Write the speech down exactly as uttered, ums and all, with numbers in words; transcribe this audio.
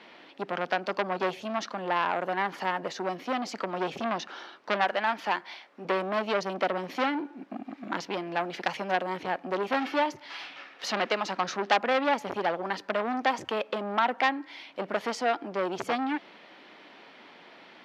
Y por lo tanto, como ya hicimos con la ordenanza de subvenciones y como ya hicimos con la ordenanza de medios de intervención, más bien la unificación de la ordenanza de licencias, sometemos a consulta previa, es decir, algunas preguntas que enmarcan el proceso de diseño.